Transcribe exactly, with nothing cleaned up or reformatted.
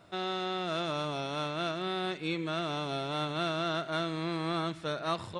ماء فأخرج